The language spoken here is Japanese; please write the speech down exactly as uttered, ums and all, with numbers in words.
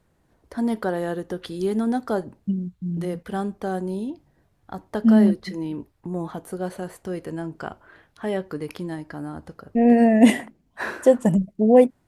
種からやるとき、家の中うんうん。でプランターにあったかいううん。ちにもう発芽させといて、なんか早くできないかなとかって。うん。ちょっとね、覚え